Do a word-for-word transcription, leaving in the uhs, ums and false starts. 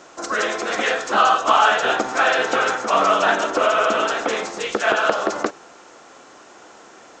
Bring the gift of island treasure, coral and the pearl and pink seashell.